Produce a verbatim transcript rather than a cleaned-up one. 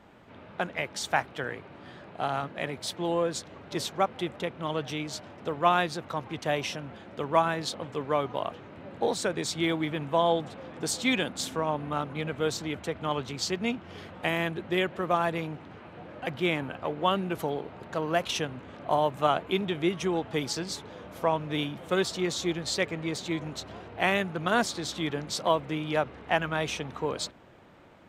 an X factory um, and explores disruptive technologies, the rise of computation, the rise of the robot. Also this year we've involved the students from um, University of Technology Sydney, and they're providing, again, a wonderful collection of uh, individual pieces from the first year students, second year students, and the master's students of the uh, animation course.